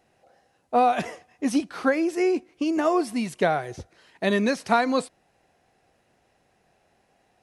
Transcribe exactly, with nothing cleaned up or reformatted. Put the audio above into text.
Uh, is he crazy? He knows these guys. And in this timeless